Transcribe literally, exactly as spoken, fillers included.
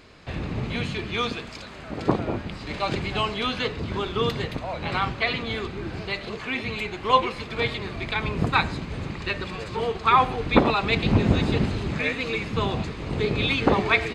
You should use it. Because if you don't use it, you will lose it. And I'm telling you that increasingly the global situation is becoming such that the more powerful people are making decisions, increasingly so the elite are waxing